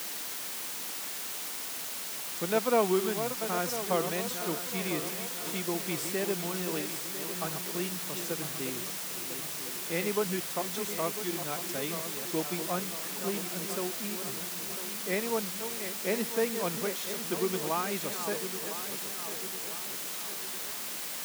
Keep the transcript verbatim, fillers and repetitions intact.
Whenever a woman has her menstrual period, she will be ceremonially unclean for seven days. Anyone who touches her during that time will be unclean until evening. Anyone, anything on which the woman lies or sits